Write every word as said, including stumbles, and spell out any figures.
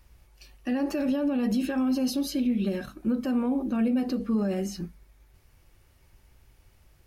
Elle intervient dans la différenciation cellulaire, notamment dans l'hématopoïèse.